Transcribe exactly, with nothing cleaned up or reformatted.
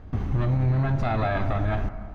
ไม่มั่นใจอะไรตอนนี้